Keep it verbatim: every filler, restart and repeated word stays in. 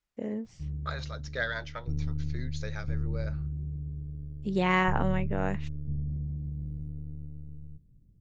Yes. I just like to go around trying the different foods they have everywhere. Yeah, oh my gosh.